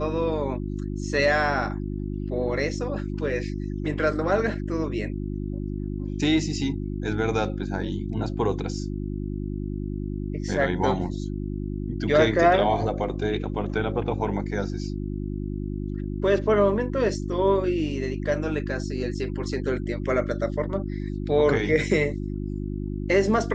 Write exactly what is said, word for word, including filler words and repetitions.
todo sea por eso, pues mientras lo valga, todo bien. Sí, sí, sí, es verdad, pues hay unas por otras. Pero ahí Exacto. vamos. ¿Y tú Yo qué, qué acá, trabajas aparte, aparte de la plataforma que haces? pues por el momento estoy dedicándole casi el cien por ciento del tiempo a la plataforma Ok, porque es más